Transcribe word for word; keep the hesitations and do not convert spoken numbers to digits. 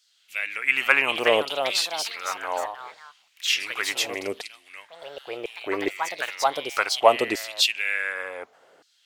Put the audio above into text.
Livello. I livelli non durano tantissimo, durano cinque dieci minuti l'uno. Quindi, quindi per quanto difficile